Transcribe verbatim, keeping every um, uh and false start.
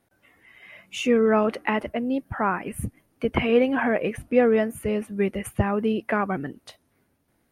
She wrote "At Any Price", detailing her experiences with the Saudi government.